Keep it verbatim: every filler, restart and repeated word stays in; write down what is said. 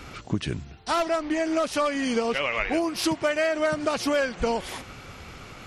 Escuchen. Abran bien los oídos. Un superhéroe anda suelto.